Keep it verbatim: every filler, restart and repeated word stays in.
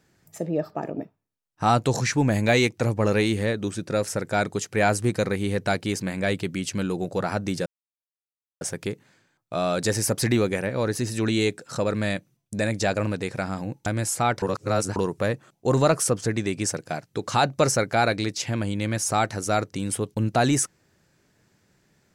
سبھی اخباروں میں. ہاں تو خوشبو، مہنگائی ایک طرف بڑھ رہی ہے، دوسری طرف سرکار کچھ پریاس بھی کر رہی ہے تاکہ اس مہنگائی کے بیچ میں لوگوں کو راحت دی جا سکے، جیسے سبسڈی وغیرہ. اور اسی سے جڑی ایک خبر میں دینک جاگرن میں دیکھ رہا ہوں، ہمیں ساٹھ کروڑ روپے ارورک سبسڈی دے گی سرکار. تو کھاد پر سرکار اگلے چھ مہینے میں ساٹھ ہزار تین سو انتالیس